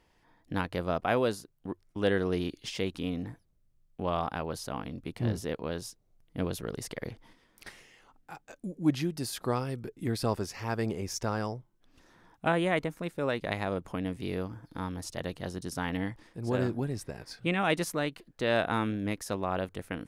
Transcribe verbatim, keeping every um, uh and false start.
not give up. I was r- literally shaking while I was sewing because mm. it was it was really scary. Uh, would you describe yourself as having a style? Uh, yeah, I definitely feel like I have a point of view, um, aesthetic as a designer. And so, what is, what is that? You know, I just like to um, mix a lot of different